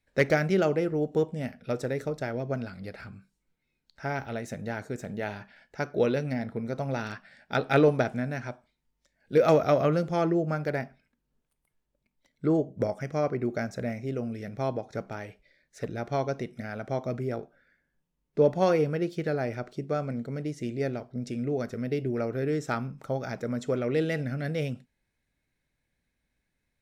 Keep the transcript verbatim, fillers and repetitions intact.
แต่การที่เราได้รู้ปุ๊บเนี่ยเราจะได้เข้าใจว่าวันหลังอย่าทำถ้าอะไรสัญญาคือสัญญาถ้ากลัวเรื่องงานคุณก็ต้องลาอารมณ์แบบนั้นนะครับหรือเอาเอาเอาเรื่องพ่อลูกมั่งก็ได้ลูกบอกให้พ่อไปดูการแสดงที่โรงเรียนพ่อบอกจะไปเสร็จแล้วพ่อก็ติดงานแล้วพ่อก็เบี้ยวตัวพ่อเองไม่ได้คิดอะไรครับคิดว่ามันก็ไม่ได้ซีเรียสหรอกจริงๆลูกอาจจะไม่ได้ดูเราด้วยซ้ำเขาอาจจะมาชวนเราเล่นๆเท่านั้นเอง